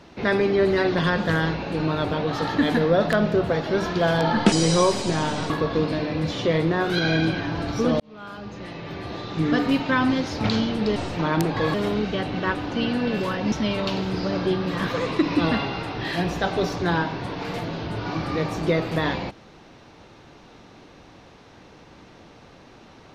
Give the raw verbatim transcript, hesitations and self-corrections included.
Namin yun yan lahat ha, yung mga bagong subscriber. Welcome to Precious Vlog. We hope na matutunan ang share namin. Good so, vlogs. And, but we promise we will we'll get back to you once na yung wedding na. uh, once tapos na, let's get back.